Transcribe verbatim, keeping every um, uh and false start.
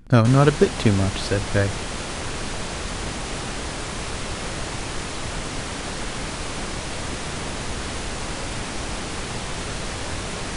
"No, not a bit too much," said Peg.